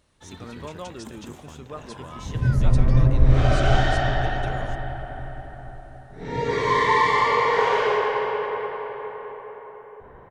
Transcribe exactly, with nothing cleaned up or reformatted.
C'est quand même vendant de, de, de concevoir, de réfléchir tout ça.